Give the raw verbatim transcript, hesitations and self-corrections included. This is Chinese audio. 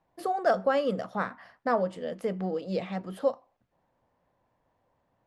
松的观影的话，那我觉得这部也还不错。